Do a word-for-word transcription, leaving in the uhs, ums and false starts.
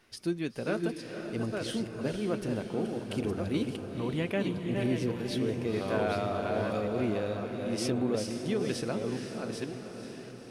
Studioetara emankizun berri batendako kirolari Noriagari zuek eta hori izenburuak dio bezala